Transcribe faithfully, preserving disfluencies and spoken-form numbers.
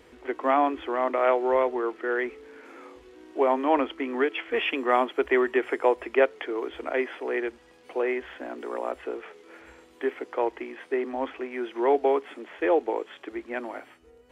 The grounds around Isle Royale were very well known as being rich fishing grounds, but they were difficult to get to. It was an isolated place, and there were lots of difficulties. They mostly used rowboats and sailboats to begin with.